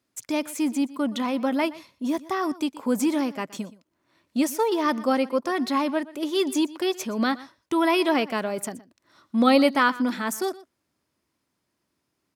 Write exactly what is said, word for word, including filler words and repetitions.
Taxi जिपको ड्राइभरलाई यताउति खोजिरहेका थियौँ, यसो याद गरेको त ड्राइभर त्यही जिपकै छेउमा टोलाइरहेका रहेछन्। मैले त आफ्नो हाँसो